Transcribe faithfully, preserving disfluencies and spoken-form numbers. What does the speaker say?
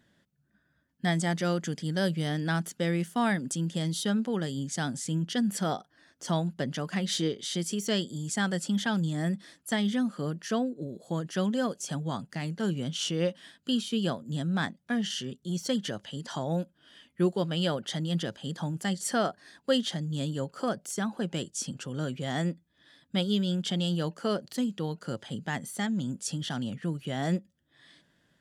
南加州主题乐园 Knott's Berry Farm 今天宣布了一项新政策，从本周开始，十七岁以下的青少年在任何周五或周六前往该乐园时，必须有年满二十一岁者陪同。如果没有成年者陪同在侧，未成年游客将会被请出乐园。每一名成年游客最多可陪伴三名青少年入园。